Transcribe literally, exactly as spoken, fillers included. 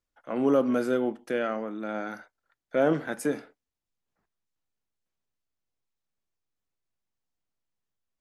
معمولة بمزاجه بتاع ولا؟ فاهم هت